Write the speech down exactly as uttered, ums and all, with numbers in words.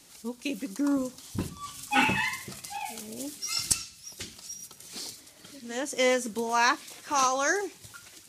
Okay, big girl. Okay. This is black collar.